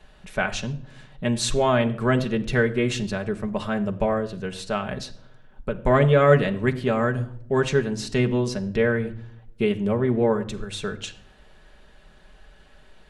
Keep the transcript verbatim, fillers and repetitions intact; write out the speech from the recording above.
fashion, and swine grunted interrogations at her from behind the bars of their sties. But barnyard and rickyard, orchard and stables and dairy gave no reward to her search.